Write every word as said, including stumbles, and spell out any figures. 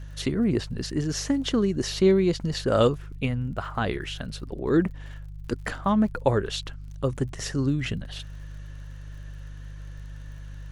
seriousness is essentially the seriousness of, in the higher sense of the word, the comic artist, of the disillusionist.